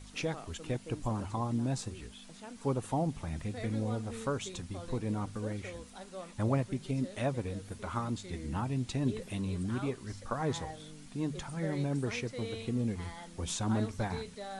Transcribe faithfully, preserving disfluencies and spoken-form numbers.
Check was kept upon Hahn messages, for the foam plant had been one of the first to be put in operation, and when it became evident that the Hahns did not intend any immediate reprisals, the entire membership of the community was summoned back,